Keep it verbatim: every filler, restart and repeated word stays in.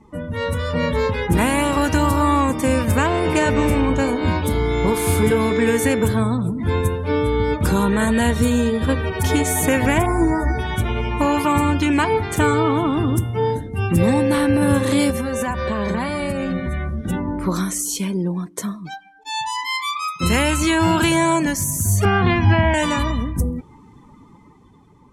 Mer odorante et vagabonde, aux flots bleus et bruns, comme un navire qui s'éveille au vent du matin. Mon âme rêveuse appareille pour un ciel lointain. Tes yeux où rien ne se révèle,